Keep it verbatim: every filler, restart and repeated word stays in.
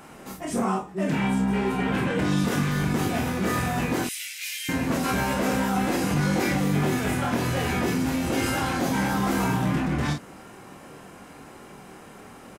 Drop the